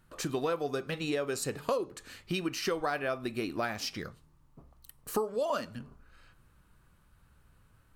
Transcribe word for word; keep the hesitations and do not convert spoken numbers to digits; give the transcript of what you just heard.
to the level that many of us had hoped he would show right out of the gate last year. For one,